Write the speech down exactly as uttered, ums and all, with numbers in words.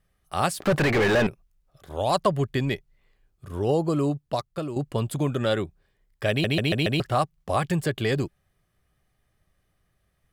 ఆస్పత్రికి వెళ్ళాను, రోత పుట్టింది. రోగులు పక్కలు పంచుకుంటున్నారు, కనీస భద్రత పాటించట్లేదు.